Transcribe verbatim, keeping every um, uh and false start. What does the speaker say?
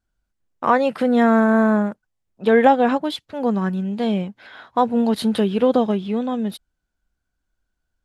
아니, 그냥 연락을 하고 싶은 건 아닌데, 아, 뭔가 진짜 이러다가 이혼하면